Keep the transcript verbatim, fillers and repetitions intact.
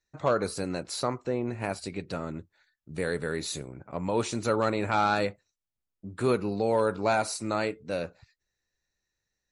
partisan that something has to get done very, very soon. Emotions are running high. Good Lord, last night, the